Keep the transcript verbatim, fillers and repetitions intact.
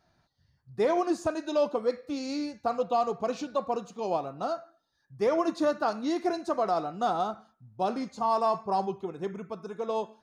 దేవుని సన్నిధిలో ఒక వ్యక్తి తను తాను పరిశుద్ధపరుచుకోవాలన్నా, దేవుని చేత అంగీకరించబడాలన్నా బలి చాలా ప్రాముఖ్యమైనది. హెబ్రీ పత్రికలో